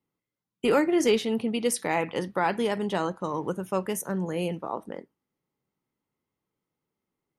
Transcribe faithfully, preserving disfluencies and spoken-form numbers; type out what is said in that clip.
The organization can be described as broadly evangelical with a focus on lay involvement.